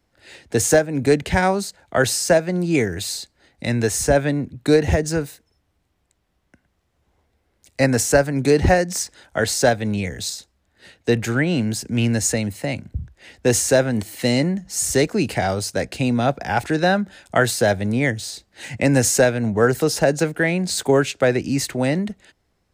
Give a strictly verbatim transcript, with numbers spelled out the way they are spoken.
The seven good cows are seven years, and the seven good heads of and the seven good heads are seven years. The dreams mean the same thing. The seven thin, sickly cows that came up after them are seven years. And the seven worthless heads of grain scorched by the east wind